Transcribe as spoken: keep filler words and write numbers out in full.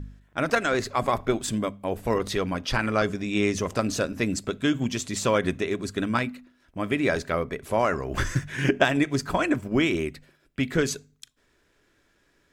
And I don't know if I've built some authority on my channel over the years or I've done certain things, but Google just decided that it was going to make my videos go a bit viral. And it was kind of weird because